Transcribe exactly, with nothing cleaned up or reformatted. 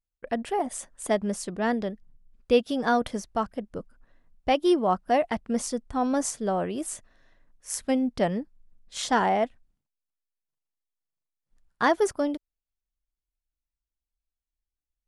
address," said Mister Brandon, taking out his pocketbook. "Peggy Walker at Mister Thomas Lawry's, Swinton, Shire." I was going to